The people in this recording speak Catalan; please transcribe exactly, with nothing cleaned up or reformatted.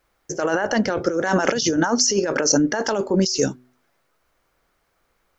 des de la data en què el programa regional siga presentat a la Comissió.